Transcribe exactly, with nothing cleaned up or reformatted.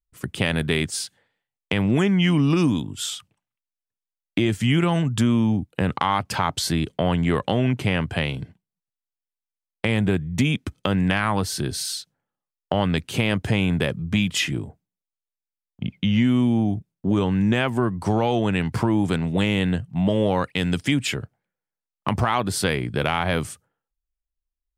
for candidates. And when you lose, if you don't do an autopsy on your own campaign and a deep analysis on the campaign that beat you, you will never grow and improve and win more in the future. I'm proud to say that I have